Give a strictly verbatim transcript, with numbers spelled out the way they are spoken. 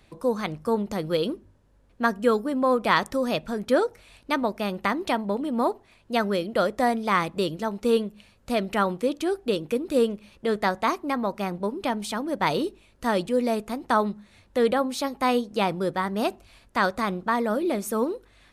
khu hành cung thời Nguyễn. Mặc dù quy mô đã thu hẹp hơn trước, năm một nghìn tám trăm bốn mươi mốt, nhà Nguyễn đổi tên là Điện Long Thiên. Thềm rồng phía trước Điện Kính Thiên được tạo tác năm một nghìn bốn trăm sáu mươi bảy, thời vua Lê Thánh Tông, từ đông sang tây dài mười ba mét, tạo thành ba lối lên xuống.